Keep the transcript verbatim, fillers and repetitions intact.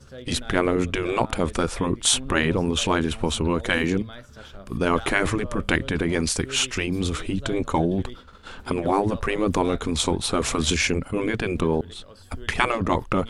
These pianos do not have their throats sprayed on the slightest possible occasion, but they are carefully protected against extremes of heat and cold, and while the prima donna consults her physician only at intervals, a piano doctor